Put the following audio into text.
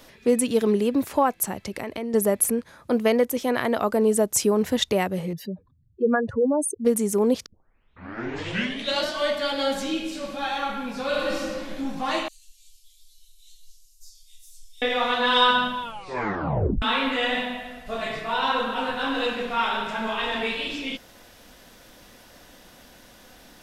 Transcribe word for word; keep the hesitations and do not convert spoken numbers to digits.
will sie ihrem Leben vorzeitig ein Ende setzen und wendet sich an eine Organisation für Sterbehilfe. Ihr Mann Thomas will sie so nicht. Hitlers Euthanasie zu vererben, solltest du weit... Johanna! Feinde von der Qual und allen anderen Gefahren kann nur einer wie ich nicht...